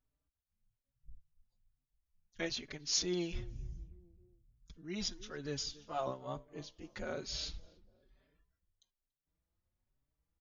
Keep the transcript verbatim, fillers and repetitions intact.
As you can see, the reason for this follow-up is because